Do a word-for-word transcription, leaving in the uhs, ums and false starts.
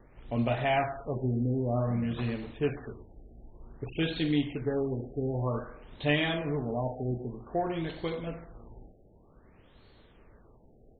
on behalf of the New Ireland Museum of History. Assisting me today is Gerhard Tan, who will operate the recording equipment.